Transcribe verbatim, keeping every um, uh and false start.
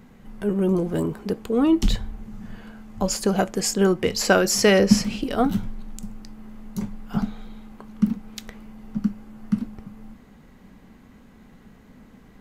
removing the point, I'll still have this little bit. So it says here, oh.